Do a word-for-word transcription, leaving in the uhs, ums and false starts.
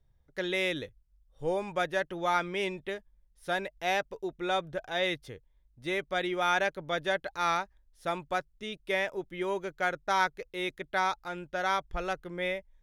क लेल होमबजट वा मिन्ट सन ऐप उपलब्ध अछि जे परिवारक बजट आ सम्पत्तिकेँ उपयोगकर्ताक एकटा अन्तराफलकमे